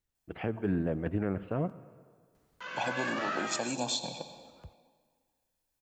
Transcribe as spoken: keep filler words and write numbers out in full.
بتحب المدينة نفسها؟ بحب ال- الفريق نفسه.